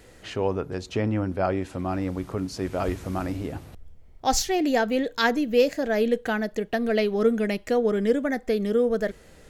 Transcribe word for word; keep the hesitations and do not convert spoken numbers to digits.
Sure that there's genuine value for money and we couldn't see value for money here. ஆஸ்திரேலியாவில் அதிவேக ரயிலுக்கான திட்டங்களை ஒருங்கிணைக்க ஒரு நிறுவனத்தை நிறுவுவதற்கு